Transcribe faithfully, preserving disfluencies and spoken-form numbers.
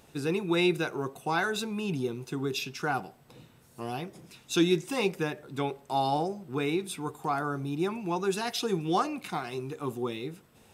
is any wave that requires a medium through which to travel. All right? So you'd think that don't all waves require a medium? Well, there's actually one kind of wave